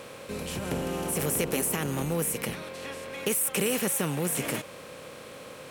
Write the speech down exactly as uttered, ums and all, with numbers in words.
Se você pensar numa música, escreva essa música.